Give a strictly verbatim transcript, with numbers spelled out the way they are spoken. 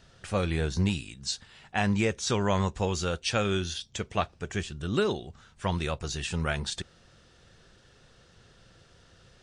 portfolio's needs, and yet Cyril Ramaphosa chose to pluck Patricia de Lille from the opposition ranks to